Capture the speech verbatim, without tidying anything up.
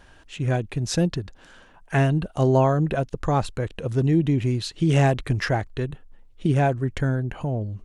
She had consented, and, alarmed at the prospect of the new duties he had contracted, he had returned home.